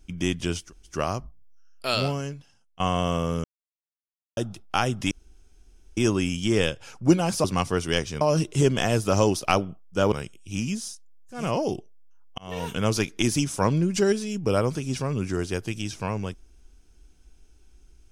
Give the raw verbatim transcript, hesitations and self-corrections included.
he did just drop uh. one. Uh, I, I did. Really, yeah. When I saw, was my first reaction, I saw him as the host. I that was like, he's kind of old, um, yeah. and I was like, is he from New Jersey? But I don't think he's from New Jersey. I think he's from like